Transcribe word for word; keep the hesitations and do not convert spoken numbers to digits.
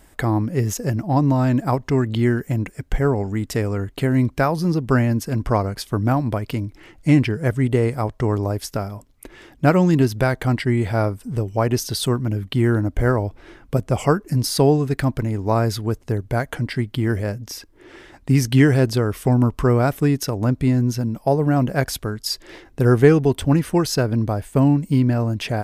com is an online outdoor gear and apparel retailer carrying thousands of brands and products for mountain biking and your everyday outdoor lifestyle. Not only does Backcountry have the widest assortment of gear and apparel, but the heart and soul of the company lies with their Backcountry gearheads. These gearheads are former pro athletes, Olympians, and all-around experts that are available twenty-four seven by phone, email, and chat.